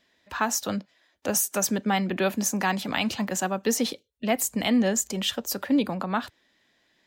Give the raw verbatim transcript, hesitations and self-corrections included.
passt und dass das mit meinen Bedürfnissen gar nicht im Einklang ist. Aber bis ich letzten Endes den Schritt zur Kündigung gemacht habe,